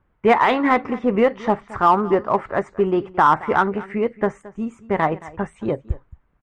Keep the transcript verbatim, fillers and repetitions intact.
Der einheitliche Wirtschaftsraum wird oft als Beleg dafür angeführt, dass dies bereits passiert.